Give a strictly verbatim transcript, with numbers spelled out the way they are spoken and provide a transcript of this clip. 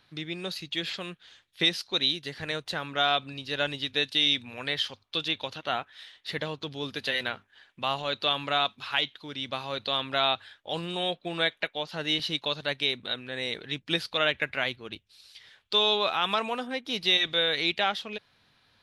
বিভিন্ন situation face করি যেখানে হচ্ছে আমরা নিজেরা নিজেদের যেই মনের সত্য যে কথাটা সেটা হয়তো বলতে চাই না, বা হয়তো আমরা হাইড করি, বা হয়তো আমরা অন্য কোনো একটা কথা দিয়ে সেই কথাটাকে আহ, মানে রিপ্লেস করার একটা ট্রাই করি। তো আমার মনে হয় কি যে ব- এইটা আসলে